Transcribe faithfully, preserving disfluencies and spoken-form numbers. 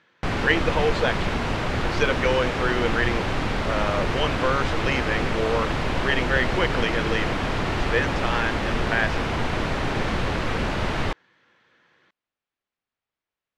Read the whole section instead of going through and reading uh, one verse and leaving, or reading very quickly and leaving. Spend time in the passage.